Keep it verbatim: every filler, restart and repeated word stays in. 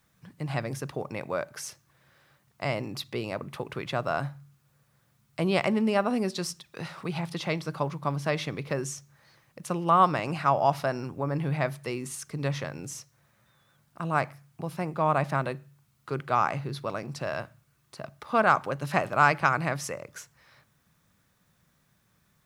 and having support networks and being able to talk to each other. And yeah, and then the other thing is just we have to change the cultural conversation, because it's alarming how often women who have these conditions are like, well, thank God I found a good guy who's willing to to put up with the fact that I can't have sex.